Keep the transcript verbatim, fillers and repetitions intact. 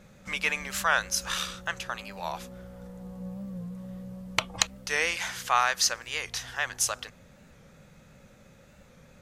me getting new friends. I'm turning you off. Day five seventy-eight. I haven't slept in...